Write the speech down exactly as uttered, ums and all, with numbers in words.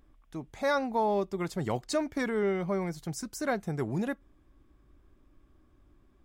또 패한 것도 그렇지만 역전패를 허용해서 좀 씁쓸할 텐데 오늘의